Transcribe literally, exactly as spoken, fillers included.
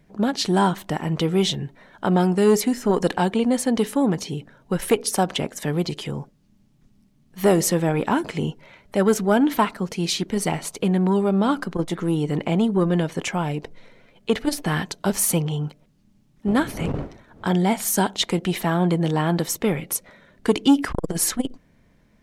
much laughter and derision among those who thought that ugliness and deformity were fit subjects for ridicule. Though so very ugly, there was one faculty she possessed in a more remarkable degree than any woman of the tribe. It was that of singing. Nothing, unless such could be found in the land of spirits, could equal the sweet